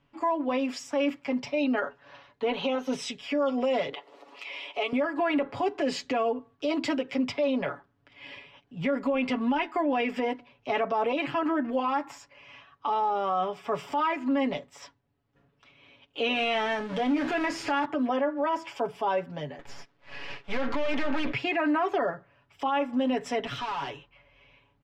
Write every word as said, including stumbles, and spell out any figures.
microwave safe container that has a secure lid. And you're going to put this dough into the container. You're going to microwave it at about eight hundred watts uh, for five minutes. And then you're going to stop and let it rest for five minutes. You're going to repeat another five minutes at high.